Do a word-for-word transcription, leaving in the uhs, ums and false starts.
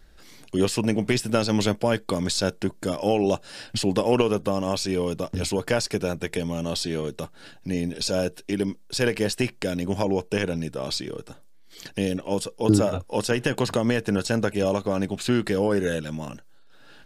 Jos sut niin pistetään semmoiseen paikkaan, missä et tykkää olla, sulta odotetaan asioita ja sua käsketään tekemään asioita, niin sä et ilme- selkeästikään niin halua tehdä niitä asioita. Niin oot, oot, sä, oot sä itse koskaan miettinyt, että sen takia alkaa niin psyyke oireilemaan?